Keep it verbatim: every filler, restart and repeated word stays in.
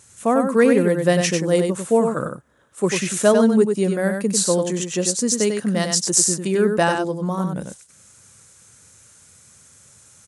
Far greater adventure lay before her, for she fell in with the American soldiers just as they commenced the severe Battle of Monmouth.